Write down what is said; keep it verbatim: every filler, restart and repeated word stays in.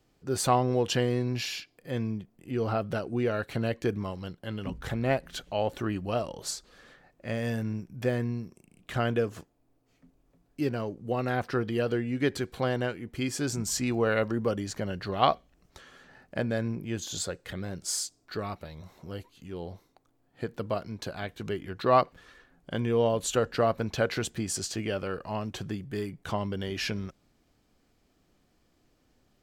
the song will change and you'll have that "we are connected" moment, and it'll connect all three wells. And then kind of, you know, one after the other, you get to plan out your pieces and see where everybody's going to drop. And then you just like commence dropping. Like you'll hit the button to activate your drop, and you'll all start dropping Tetris pieces together onto the big combination.